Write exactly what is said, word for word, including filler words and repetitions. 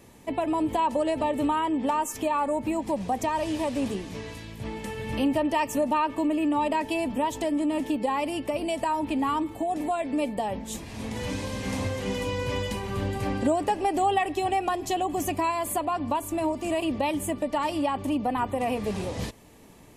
पर ममता बोले वर्धमान ब्लास्ट के आरोपियों को बचा रही है दीदी। इनकम टैक्स विभाग को मिली नोएडा के भ्रष्ट इंजीनियर की डायरी, कई नेताओं के नाम कोड वर्ड में दर्ज। रोहतक में दो लड़कियों ने मनचलों को सिखाया सबक, बस में होती रही बेल्ट से पिटाई, यात्री बनाते रहे वीडियो।